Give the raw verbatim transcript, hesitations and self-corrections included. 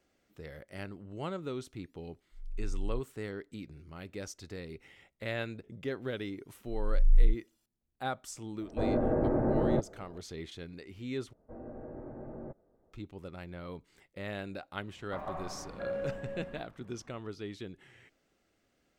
there. And one of those people is Lothair Eaton, my guest today. And get ready for a absolutely glorious conversation. He is people that I know, and I'm sure after this uh, after this conversation,